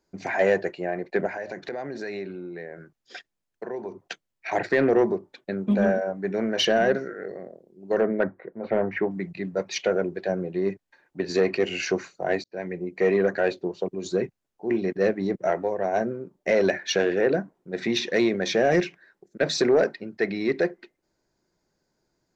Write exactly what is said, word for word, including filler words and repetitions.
في حياتك. يعني بتبقى حياتك بتبقى عامل زي ال- الروبوت، حرفيا روبوت. انت مهم. بدون مشاعر، مجرد انك مثلا شوف بتجيب بقى، بتشتغل، بتعمل ايه، بتذاكر، شوف عايز تعمل ايه، كاريرك عايز توصل له ازاي. كل ده بيبقى عبارة عن آلة شغالة، مفيش أي مشاعر. وفي نفس الوقت إنتاجيتك